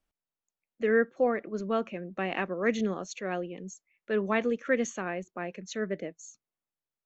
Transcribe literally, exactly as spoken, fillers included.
The report was welcomed by Aboriginal Australians but widely criticised by conservatives.